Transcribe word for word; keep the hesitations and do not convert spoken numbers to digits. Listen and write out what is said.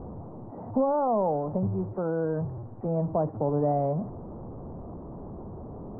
Hello, thank you for being flexible today.